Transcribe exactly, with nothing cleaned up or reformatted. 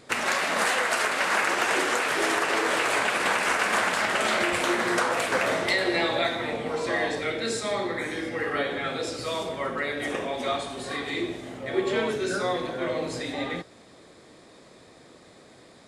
And now back on a more serious note, this song we're going to do for you right now, this is off of our brand new All Gospel C D, and we chose this song to put on the C D.